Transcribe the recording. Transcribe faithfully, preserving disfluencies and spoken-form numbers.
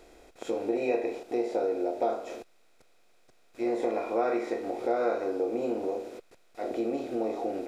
sombría tristeza del lapacho. Pienso en las varices mojadas del domingo, aquí mismo y junto